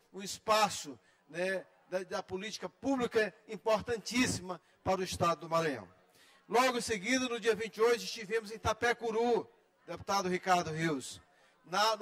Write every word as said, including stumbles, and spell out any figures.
um espaço, né, da, da política pública importantíssima para o Estado do Maranhão. Logo em seguida, no dia vinte e oito, estivemos em Itapecuru, deputado Ricardo Rios, na